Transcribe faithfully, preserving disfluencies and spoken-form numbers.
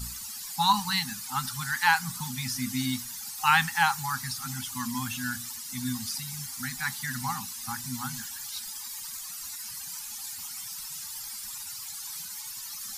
Follow Landon on Twitter at McCoolBCB. I'm at Marcus underscore Mosher, and we will see you right back here tomorrow talking linebackers.